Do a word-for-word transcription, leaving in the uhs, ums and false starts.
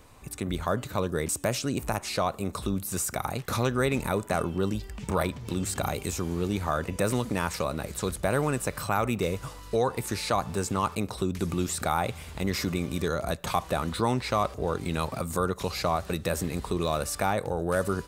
It's gonna be hard to color grade, especially if that shot includes the sky. Color grading out that really bright blue sky is really hard. It doesn't look natural at night. So it's better when it's a cloudy day, or if your shot does not include the blue sky and you're shooting either a top-down drone shot or, you know, a vertical shot, but it doesn't include a lot of sky, or wherever